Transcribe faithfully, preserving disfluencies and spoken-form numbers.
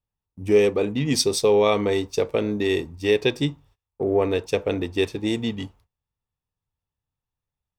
joyebal ɗiɗi so sowamai capanɗe jetati wona capanɗe jetati e ɗiɗi.